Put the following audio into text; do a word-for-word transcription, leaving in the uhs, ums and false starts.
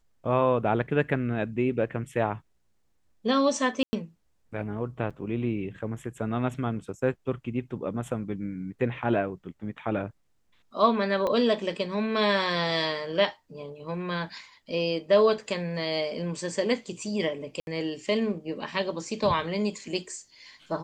اه، ده على كده كان قد ايه بقى، كام ساعة؟ لا هو ساعتين. ده انا قلت هتقولي لي خمس ست سنين. انا اسمع المسلسلات التركي دي بتبقى مثلا بال ميتين حلقة او تلتمية حلقة. اه ما انا بقول لك، لكن هما لا يعني هما إيه، دوت كان آه، المسلسلات كتيرة، لكن الفيلم بيبقى حاجة بسيطة وعاملين نتفليكس.